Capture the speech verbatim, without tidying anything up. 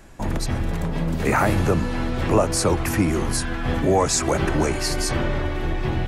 Behind them, blood-soaked fields, war-swept wastes.